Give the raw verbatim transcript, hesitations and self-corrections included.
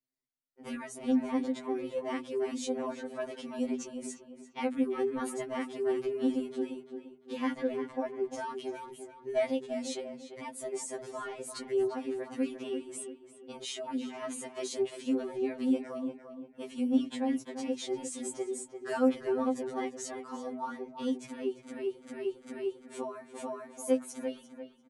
There is a mandatory evacuation order for the communities. Everyone must evacuate immediately. Gather important documents, medication, pets and supplies to be away for three days. Ensure you have sufficient fuel in your vehicle. If you need transportation assistance, go to the multiplex or call one eight three three three three four four six three.